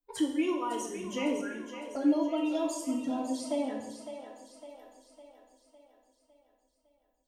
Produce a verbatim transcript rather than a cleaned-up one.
to realize it, Jay, but nobody else seemed to understand.